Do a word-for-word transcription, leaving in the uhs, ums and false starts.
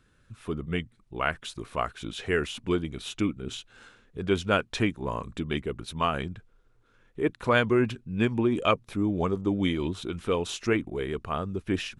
For the mink lacks the fox's hair-splitting astuteness, and does not take long to make up its mind. It clambered nimbly up through one of the wheels and fell straightway upon the fish